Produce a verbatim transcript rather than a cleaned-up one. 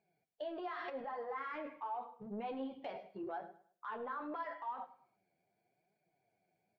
India is a land of many festivals. A number of